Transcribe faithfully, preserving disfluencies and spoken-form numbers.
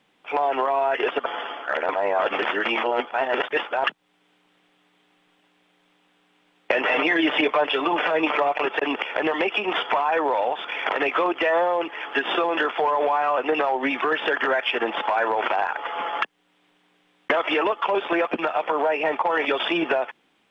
Climb right, it's about right, I'm out in the dirty one, fast, good stop. And, and here you see a bunch of little tiny droplets, and, and they're making spirals, and they go down the cylinder for a while, and then they'll reverse their direction and spiral back. Now, if you look closely up in the upper right-hand corner, you'll see the